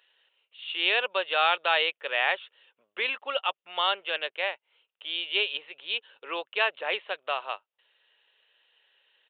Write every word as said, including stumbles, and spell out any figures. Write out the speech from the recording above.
Share बजार दा एह् क्रैश बिलकुल अपमानजनक ऐ की जे इसगी रोकेआ जाई सकदा हा।